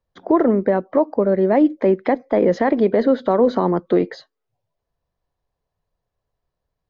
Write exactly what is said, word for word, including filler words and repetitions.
Kurm peab prokuröri väiteid käte- ja särgipesust arusaamatuiks.